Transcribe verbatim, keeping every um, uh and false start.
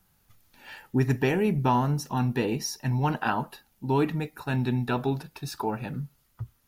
With Barry Bonds on base and one out, Lloyd McClendon doubled to score him.